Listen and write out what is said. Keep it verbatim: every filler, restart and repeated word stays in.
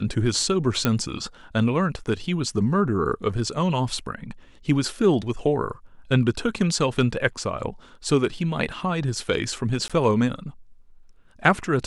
to his sober senses and learnt that he was the murderer of his own offspring, he was filled with horror, and betook himself into exile, so that he might hide his face from his fellow men. After a